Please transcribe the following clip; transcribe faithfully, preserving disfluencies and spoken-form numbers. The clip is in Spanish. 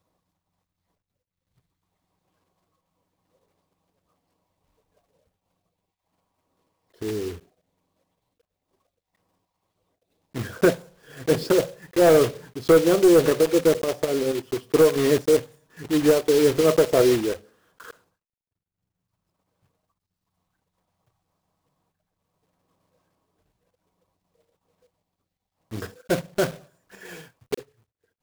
Sí. Eso, claro, soñando y de repente te pasa el, el sustrón y ese, y ya te es una pesadilla.